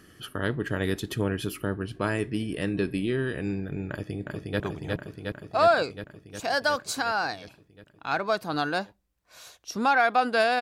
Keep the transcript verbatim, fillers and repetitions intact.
subscribe. We're trying to get to two hundred subscribers by the end of the year, and, and I think I think I think I think I think. 어이, 최덕찬. 아르바이트 안 할래? 주말 알바인데